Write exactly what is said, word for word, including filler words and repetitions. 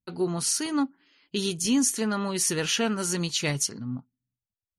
дорогому сыну, единственному и совершенно замечательному.